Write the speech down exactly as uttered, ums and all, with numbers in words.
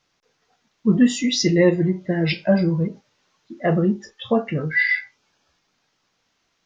Au-dessus s'élève l'étage ajouré qui abrite trois cloches.